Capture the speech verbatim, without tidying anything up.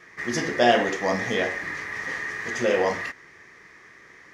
We did the Bearwood one here, the clear one.